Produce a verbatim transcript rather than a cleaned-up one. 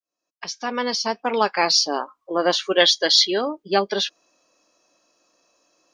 Està amenaçat per la caça, la desforestació i altres.